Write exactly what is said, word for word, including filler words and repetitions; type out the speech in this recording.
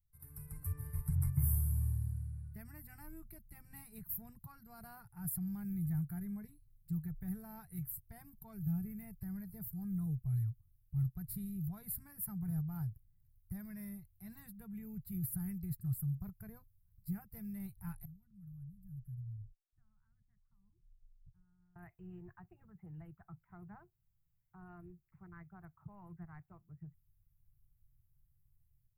તેમણે જણાવ્યું કે તેમને એક ફોન કોલ દ્વારા આ સન્માનની જાણકારી મળી, જો કે પહેલાં એક સ્પેમ કોલ ધારીને તેમણે તે ફોન ન ઉપાડ્યો, પણ પછી વોઇસમેલ સાંભળ્યા બાદ તેમણે એન એસ ડબલ્યુ ચીફ સાયન્ટિસ્ટનો સંપર્ક કર્યો, જ્યાં તેમને આ એવોર્ડ મળવાની જાણકારી મળી. Uh, in, I think it was in late October, um, when I got a call that I thought was a